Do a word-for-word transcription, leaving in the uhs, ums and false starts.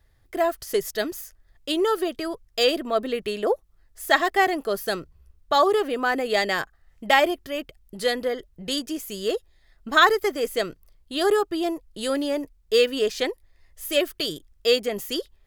air craft systems innovative air మొబిలిటీలో సహకారం కోసం పౌర విమానయాన డైరెక్టరేట్ జనరల్ డీజీసీఏ, భారతదేశం European union aviation safety agency